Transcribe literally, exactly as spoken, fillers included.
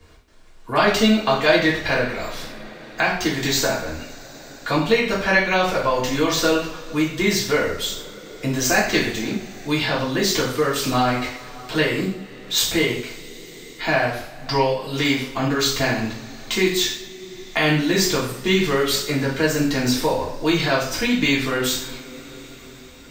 Writing a guided paragraph. Activity seven. Complete the paragraph about yourself with these verbs. In this activity, we have a list of verbs like play, speak, have, draw, live, understand, teach, and list of be verbs in the present tense form. We have three be verbs